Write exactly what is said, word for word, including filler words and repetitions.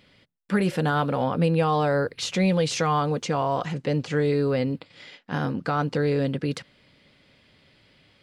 pretty phenomenal. I mean, y'all are extremely strong, which y'all have been through and um, gone through, and to be